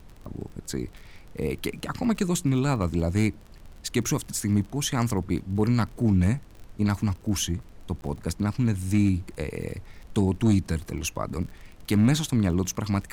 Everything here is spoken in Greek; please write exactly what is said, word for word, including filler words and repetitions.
Έτσι. Ε, και, και ακόμα και εδώ στην Ελλάδα, δηλαδή, σκέψου αυτή τη στιγμή πόσοι άνθρωποι μπορεί να ακούνε ή να έχουν ακούσει το podcast, να έχουν δει ε, το Twitter τέλος πάντων, και μέσα στο μυαλό τους πραγματικά